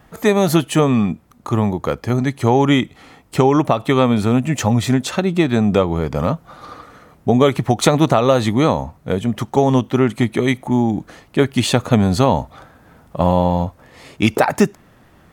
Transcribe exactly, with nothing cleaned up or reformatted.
되면서 좀 그런 것 같아요. 근데 겨울이 겨울로 바뀌어가면서는 좀 정신을 차리게 된다고 해야 되나? 뭔가 이렇게 복장도 달라지고요. 예, 좀 두꺼운 옷들을 이렇게 껴입고 껴입기 시작하면서 어, 이 따뜻